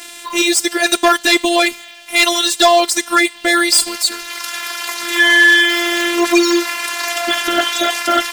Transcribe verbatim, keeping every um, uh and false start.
He's the, the birthday boy, handling his dogs, the great Barry Switzer.